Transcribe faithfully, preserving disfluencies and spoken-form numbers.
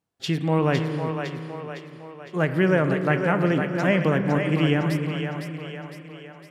She's more like, She's more like, more like, more like, like really on the, like not really like playing, but like more E D M.